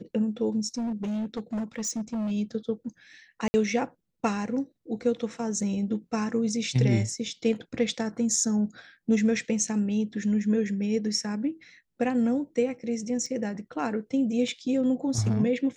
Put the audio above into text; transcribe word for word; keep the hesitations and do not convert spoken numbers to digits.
eu não tô me sentindo bem, eu tô com mau pressentimento, eu tô com... Aí eu já paro o que eu tô fazendo, paro os Entendi. estresses, tento prestar atenção nos meus pensamentos, nos meus medos, sabe? Para não ter a crise de ansiedade. Claro, tem dias que eu não consigo, Aham. mesmo